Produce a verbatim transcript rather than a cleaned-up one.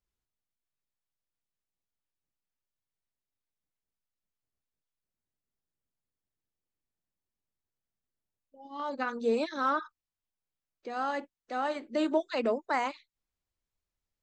Wow, gần vậy hả? Trời ơi, trời ơi, đi bốn ngày đủ mà.